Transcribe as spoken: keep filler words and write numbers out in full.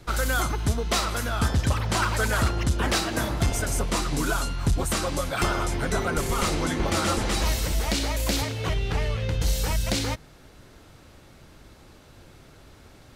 Ka na, bumaba ka na, bakbak ka na. Anak ka na, sasapak mo lang. Wasak ang mga harap, handa ka na bang muling mangarap.